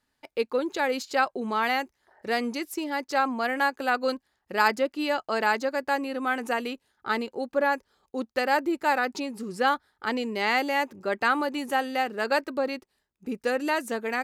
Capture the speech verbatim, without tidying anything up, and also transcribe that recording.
एकुणचाळीसच्या उमाळ्यांत रणजीतसिंहाच्या मरणाक लागून राजकीय अराजकता निर्माण जाली आनी उपरांत उत्तराधिकाराचीं झुजां आनी न्यायालयांत गटां मदीं जाल्ल्या रगतभरीत भितरल्या झगड्यांक